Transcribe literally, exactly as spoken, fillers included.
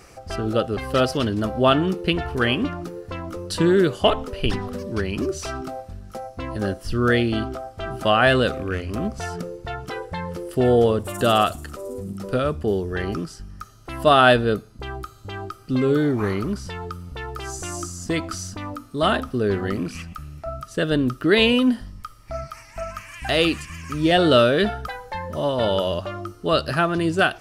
So we've got the first one is one pink ring, two hot pink rings, and then three violet rings, four dark purple rings, five blue rings, six light blue rings, seven green, eight yellow. Oh, what? How many is that?